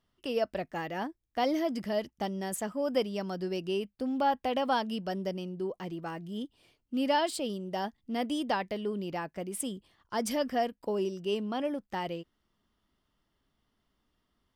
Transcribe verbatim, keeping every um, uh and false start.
ಆಕೆಯ ಪ್ರಕಾರ, ಕಲ್ಲಜ್ಹರ್ ತನ್ನ ಸಹೋದರಿಯ ಮದುವೆಗೆ ತುಂಬಾ ತಡವಾಗಿ ಬಂದನೆಂದು ಅರಿವಾಗಿ, ನಿರಾಶೆಯಿಂದ ನದಿ ದಾಟಲು ನಿರಾಕರಿಸಿ ಅಜ್ಹಘರ್ ಕೋಯಿಲ್‌ಗೆ ಮರಳುತ್ತಾರೆ.